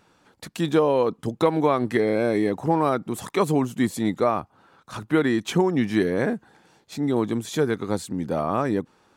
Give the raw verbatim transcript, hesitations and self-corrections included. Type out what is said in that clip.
특히 저 독감과 함께 예, 코로나도 섞여서 올 수도 있으니까 각별히 체온 유지에 신경을 좀 쓰셔야 될 것 같습니다. 예.